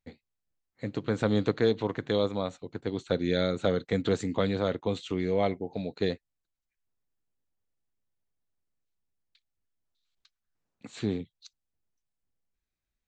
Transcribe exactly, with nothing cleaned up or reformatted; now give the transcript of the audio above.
En tu pensamiento, ¿qué, por qué te vas más? ¿O qué te gustaría saber que dentro de cinco años haber construido algo como que, sí,